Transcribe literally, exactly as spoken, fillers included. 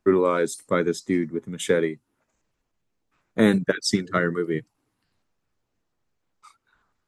brutalized by this dude with a machete. And that's the entire movie.